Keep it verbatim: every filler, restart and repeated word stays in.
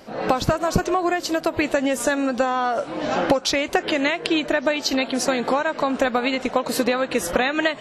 Pa šta znaš, šta ti mogu reći na to pitanje, sem da početak je neki i treba ići nekim svojim korakom, treba vidjeti koliko su djevojke spremne.